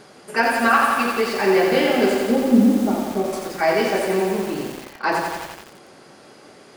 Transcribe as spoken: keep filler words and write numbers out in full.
Ganz maßgeblich an der Bildung des großen Blutbachstoffs beteiligt, das Hämoglobin. Also